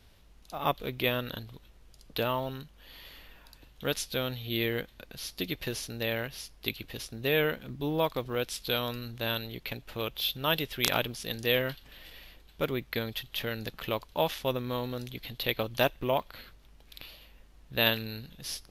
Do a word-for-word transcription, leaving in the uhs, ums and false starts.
up again and down. Redstone here, a sticky piston there, sticky piston there, a block of redstone, then you can put ninety-three items in there, but we're going to turn the clock off for the moment. You can take out that block, then